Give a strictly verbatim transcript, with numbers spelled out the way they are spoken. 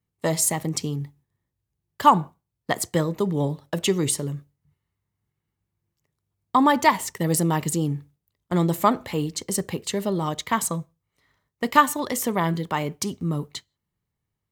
Verse seventeen. Come, let's build the wall of Jerusalem. On my desk there is a magazine, and on the front page is a picture of a large castle. The castle is surrounded by a deep moat.